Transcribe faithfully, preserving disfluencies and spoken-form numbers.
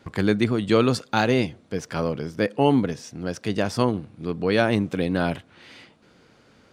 Porque Él les dijo, yo los haré pescadores de hombres. No es que ya son, los voy a entrenar.